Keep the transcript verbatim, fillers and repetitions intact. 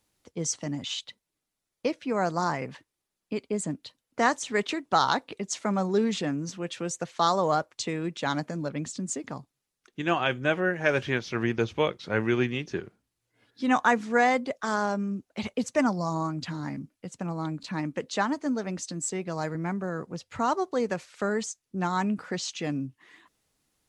is finished. If you're alive, it isn't. That's Richard Bach. It's from Illusions, which was the follow-up to Jonathan Livingston Seagull. You know, I've never had a chance to read those books. I really need to. You know, I've read, um, it, it's been a long time. It's been a long time. But Jonathan Livingston Seagull, I remember, was probably the first non-Christian